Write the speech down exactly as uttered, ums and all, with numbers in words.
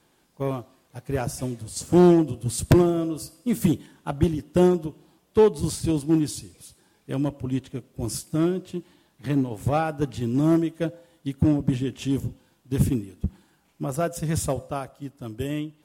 com a criação dos fundos, dos planos, enfim, habilitando todos os seus municípios. É uma política constante, renovada, dinâmica e com um objetivo definido. Mas há de se ressaltar aqui também